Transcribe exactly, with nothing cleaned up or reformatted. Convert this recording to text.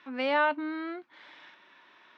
werden.